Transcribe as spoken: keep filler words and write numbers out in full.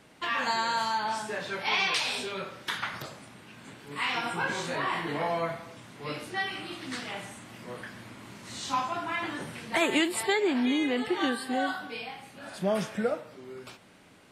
Là. C'était à chaque fois que ça. Hey, on va pas le choix. Une semaine et demie qui nous reste. Ouais. Je sors pas de même. Hey, une semaine et demie, même plus deux semaines. Tu manges plat?